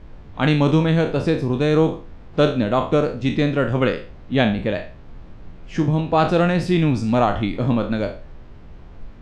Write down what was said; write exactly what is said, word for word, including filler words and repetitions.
आणि मधुमेह तसेच हृदयरोग तज्ज्ञ डॉक्टर जितेंद्र ढवळे यांनी केलाय। शुभम पाचरणे, सी न्यूज मराठी, अहमदनगर।